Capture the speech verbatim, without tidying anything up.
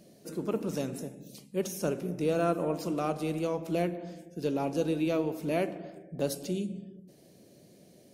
इसके ऊपर प्रेजेंस है। Its surface there are also large area of flat, तो जो लार्जर एरिया वो फ्लैट, डस्टी